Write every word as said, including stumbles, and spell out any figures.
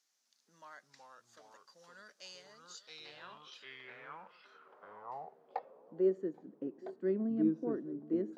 Mark, Mark from Mark the corner from edge. Corner edge. Out. This is extremely important. This